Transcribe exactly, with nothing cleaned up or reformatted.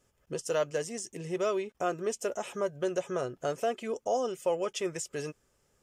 Mister Abdelaziz El Hibawi and Mister Ahmed Ben Dahman. And thank you all for watching this presentation.